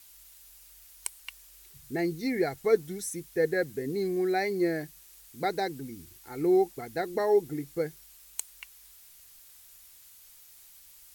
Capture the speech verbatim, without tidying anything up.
Nigeria ƒe du si te ɖe Benin ŋu lae nye Gbadagli alo Gbadagbawo gliƒe.